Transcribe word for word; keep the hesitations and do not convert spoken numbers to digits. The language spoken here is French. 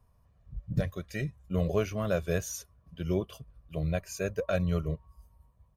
D'un côté, l'on rejoint la Vesse, de l'autre, l'on accède à Niolon.